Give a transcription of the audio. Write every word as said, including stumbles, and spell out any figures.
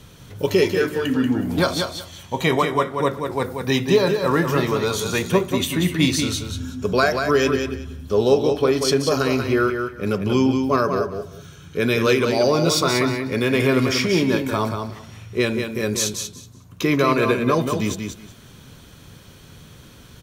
Okay, carefully remove. Yes. yes. Okay, what, what, what, what, what, what they did originally with this is they took these three pieces, the black grid, the logo plates in behind here, and the blue marble, and they laid them all in the sign, and then they had a machine that come and, and came down and it melted these